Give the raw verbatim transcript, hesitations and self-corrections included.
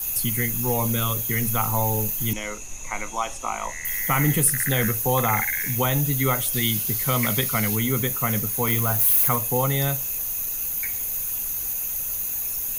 So you drink raw milk, you're into that whole, you know, kind of lifestyle. But I'm interested to know before that, when did you actually become a Bitcoiner? Were you a Bitcoiner before you left California?